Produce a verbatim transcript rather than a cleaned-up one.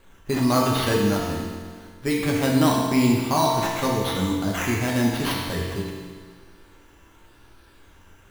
His mother said nothing. Vika had not been half as troublesome as she had anticipated.